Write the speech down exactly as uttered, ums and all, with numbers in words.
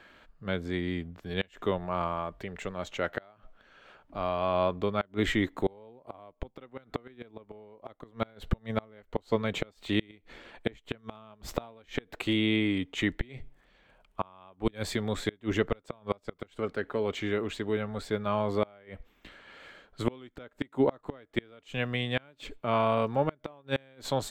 medzi dneškom a tým, čo nás čaká a do najbližších kôl a potrebujem to vidieť, lebo ako sme spomínali aj v poslednej časti, ešte mám stále všetky čipy a budem si musieť, už je predsa len dvadsiate štvrté kolo, čiže už si budem musieť naozaj zvoliť taktiku, ako aj tie začne míňať. A momentálne som si